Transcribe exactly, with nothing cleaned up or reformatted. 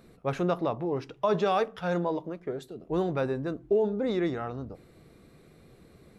Va şundaqla bu urushda ajoyib qahramonlikni ko'rsatdi. Uning badanidan o'n bir yeri yaralanadi.